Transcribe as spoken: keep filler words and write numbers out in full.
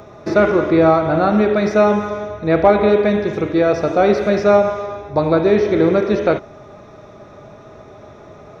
साठ रुपया निन्यानवे पैसा, नेपाल के लिए पैंतीस रुपया सत्ताईस पैसा, बांग्लादेश के लिए उनतीस टका।